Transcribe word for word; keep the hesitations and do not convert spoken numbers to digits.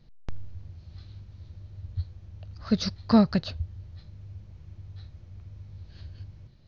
хочу какать